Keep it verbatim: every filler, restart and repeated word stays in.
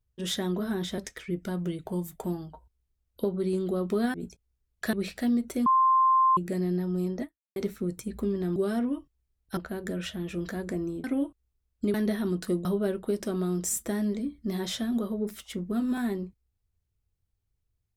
rushangwa aha Antarctic Republic of Congo. Oburingwa bwabyo kabuhika mita igana na mwenda ari futi ikumi na gwarwo akaga rushanju nkaga niro nibanda ha mutwe aho bari kwetwa Mount Stanley ni hashangwa aho bufuki bw'amani